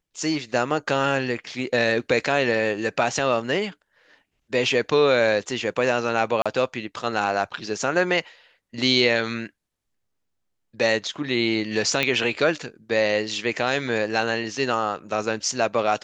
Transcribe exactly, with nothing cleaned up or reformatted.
Tu sais, évidemment, quand le, cli- euh, ben, quand le, le patient va venir, ben, je vais pas, euh, tu sais, je vais pas aller dans un laboratoire puis lui prendre la, la prise de sang, là, mais les, euh, ben, du coup, les, le sang que je récolte, ben, je vais quand même euh, l'analyser dans, dans un petit laboratoire